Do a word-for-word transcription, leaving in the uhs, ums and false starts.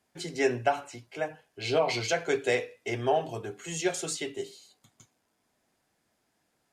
Quotidienne d'articles, Georges Jaccottet est membre de plusieurs sociétés.